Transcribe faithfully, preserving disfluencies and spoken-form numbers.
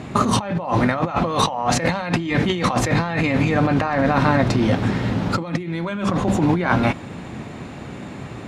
ก็คือคอยบอกนะว่าแบบเออขอเซตห้านาทีอะพี่ขอเซตห้านาทีพี่แล้วมันได้เวลาห้านาทีอะคือบางทีนี้เว้ยเป็นคนควบคุมทุกอย่างไง